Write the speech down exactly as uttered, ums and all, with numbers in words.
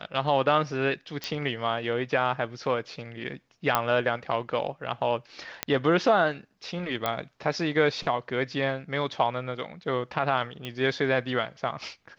然后我当时住青旅嘛，有一家还不错的青旅，养了两条狗，然后也不是算青旅吧，它是一个小隔间，没有床的那种，就榻榻米，你直接睡在地板上。